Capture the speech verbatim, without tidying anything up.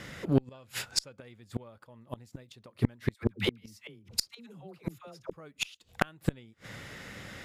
will love Sir David's work on, on his nature documentaries with the B B C. Stephen Hawking first approached Anthony